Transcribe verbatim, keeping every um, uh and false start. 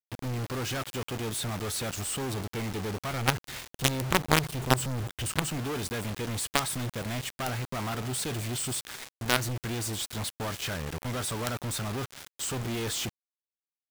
um projeto de autoria do senador Sérgio Souza, do P M D B do Paraná, que propõe que, consum- que os consumidores devem ter um espaço na internet para reclamar dos serviços das empresas de transporte aéreo. Eu converso agora com o senador sobre este